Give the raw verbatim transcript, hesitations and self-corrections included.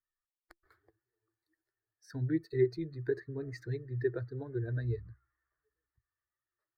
Son but est l'étude du patrimoine historique du département de la Mayenne.